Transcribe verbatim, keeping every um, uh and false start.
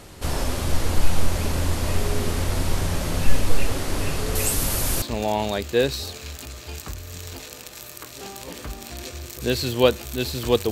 Along like this. This is what this is what the